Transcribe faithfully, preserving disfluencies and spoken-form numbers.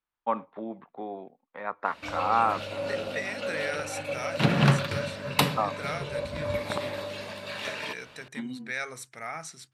ônibus público é atacado. Depende, é a cidade, é a cidade Tá. pedrada aqui, a gente, eh, até temos Sim. belas praças.